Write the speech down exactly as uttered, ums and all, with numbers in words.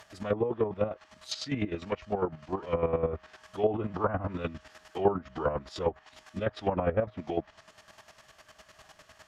is my logo. That C is much more uh, golden brown than orange brown. So next one, I have some gold